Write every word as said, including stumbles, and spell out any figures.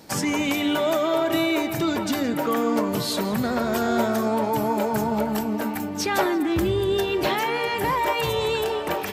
सिलोरी तुझको सुनाऊं, चांदनी ढल गई